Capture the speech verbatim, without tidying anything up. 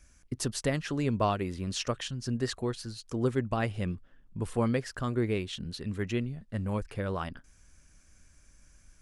It substantially embodies the instructions and discourses delivered by him before mixed congregations in Virginia and North Carolina.